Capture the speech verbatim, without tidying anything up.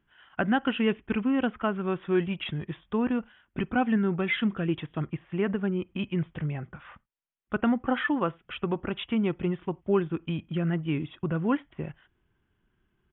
Однако же я впервые рассказываю свою личную историю, приправленную большим количеством исследований и инструментов. Потому прошу вас, чтобы прочтение принесло пользу и, я надеюсь, удовольствие,